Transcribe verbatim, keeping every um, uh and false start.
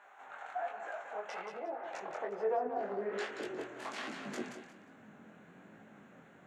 What do you do?